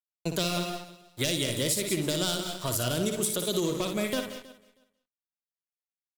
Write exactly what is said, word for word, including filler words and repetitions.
ह्या येद्याशा किंडलांत हजारांनी पुस्तकां दवरपाक मेळटात.